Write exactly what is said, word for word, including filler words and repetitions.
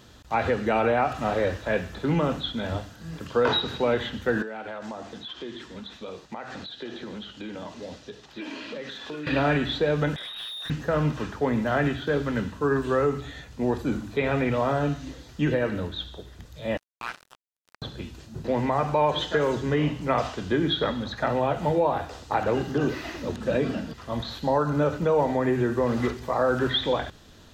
I have got out, and I have had two months now to press the flesh and figure out how my constituents vote. My constituents do not want it. Exclude ninety-seven, come between ninety-seven and Prairie Road, north of the county line, you have no support. And when my boss tells me not to do something, it's kind of like my wife. I don't do it, okay? I'm smart enough to know I'm either going to get fired or slapped.